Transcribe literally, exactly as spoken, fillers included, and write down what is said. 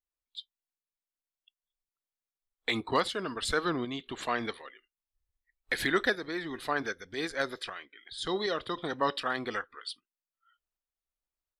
In question number seven, we need to find the volume. If you look at the base, you will find that the base as a triangle. So we are talking about triangular prism.